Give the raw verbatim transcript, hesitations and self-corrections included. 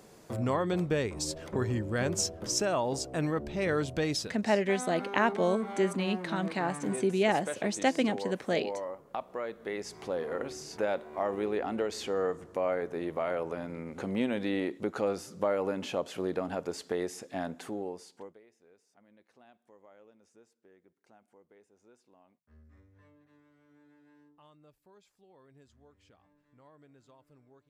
Norman Base, where he rents, sells, and repairs bases. Competitors like Apple, Disney, Comcast, and C B S are stepping up to the plate. Upright bass players that are really underserved by the violin community because violin shops really don't have the space and tools for basses. I mean, a clamp for a violin is this big, a clamp for a bass is this long. On the first floor in his workshop, Norman is often working